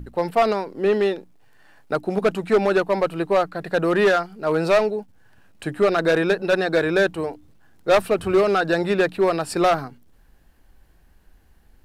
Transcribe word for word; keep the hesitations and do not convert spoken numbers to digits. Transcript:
Kwa mfano mimi nakumbuka tukio moja kwamba tulikuwa katika doria na wenzangu tukiwa na gari ndani ya gari letu, ghafla tuliona jangili akiwa na silaha.